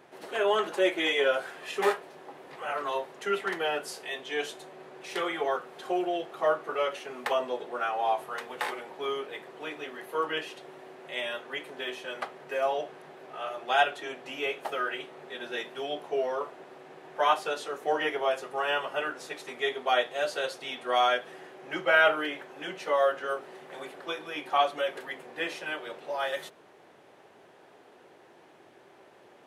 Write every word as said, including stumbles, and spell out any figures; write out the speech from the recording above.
Okay, I wanted to take a uh, short, I don't know, two or three minutes and just show you our total card production bundle that we're now offering, which would include a completely refurbished and reconditioned Dell uh, Latitude D eight thirty. It is a dual-core processor, four gigabytes of RAM, one hundred sixty gigabyte S S D drive, new battery, new charger, and we completely cosmetically recondition it. We apply extra